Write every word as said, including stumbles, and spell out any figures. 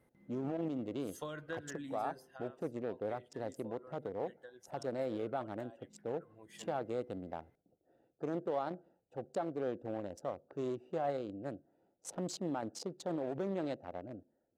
유목민들이 가축과 목표지를 노략질하지 못하도록 사전에 예방하는 조치도 취하게 됩니다. 그는 또한 족장들을 동원해서 그의 휘하에 있는 삼십만 칠천오백 명에 달하는